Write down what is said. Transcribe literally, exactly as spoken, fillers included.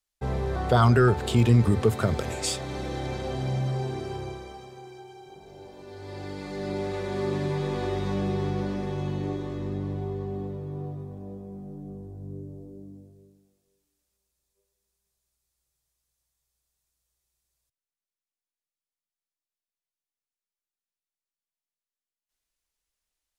founder of Keaton Group of Companies.